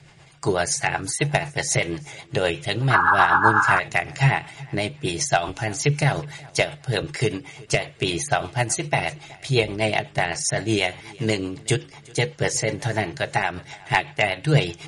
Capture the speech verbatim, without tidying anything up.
กว่า สามสิบแปดเปอร์เซ็นต์ โดยทั้งแม้นว่ามูลค่าการค้าในปี สองพันสิบเก้า จะเพิ่มขึ้นจากปี สองพันสิบแปด เพียงในอัตราเฉลี่ย หนึ่งจุดเจ็ดเปอร์เซ็นต์ เท่านั้นก็ตามหากแต่ด้วย